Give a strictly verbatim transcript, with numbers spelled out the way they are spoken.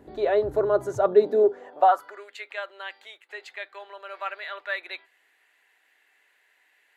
A informace z updateu vás budou čekat na geek tečka com lomeno varmy L P, kde